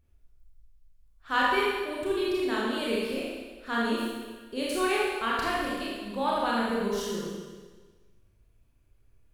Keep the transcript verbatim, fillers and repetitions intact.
হাতের পুঁটুলিটি নামিয়ে রেখে হানিফ এঁচোড়ের আঠা থেকে গঁদ বানাতে বসল।